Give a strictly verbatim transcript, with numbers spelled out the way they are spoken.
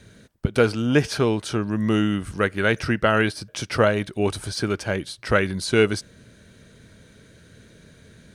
but does little to remove regulatory barriers to, to trade or to facilitate trade in service.